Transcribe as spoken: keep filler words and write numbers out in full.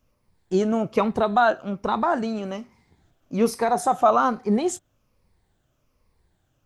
E não quer um, traba um trabalhinho, né? E os caras só falam, e nem